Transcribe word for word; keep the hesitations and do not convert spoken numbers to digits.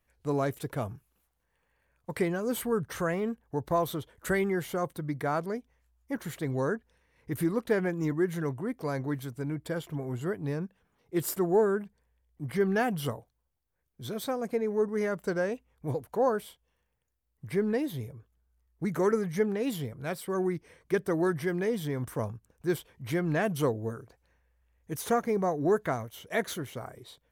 the life to come. Okay, now this word train, where Paul says, train yourself to be godly, interesting word. If you looked at it in the original Greek language that the New Testament was written in, it's the word gymnazo. Does that sound like any word we have today? Well, of course, gymnasium. We go to the gymnasium. That's where we get the word gymnasium from, this gymnazo word. It's talking about workouts, exercise,